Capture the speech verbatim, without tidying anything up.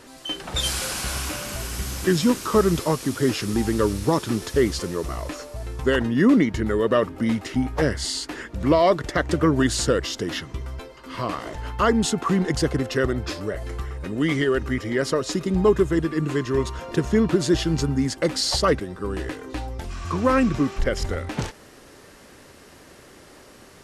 Is your current occupation leaving a rotten taste in your mouth? Then you need to know about B T S, Blog Tactical Research Station. Hi, I'm Supreme Executive Chairman Drek, and we here at B T S are seeking motivated individuals to fill positions in these exciting careers. Grind boot tester,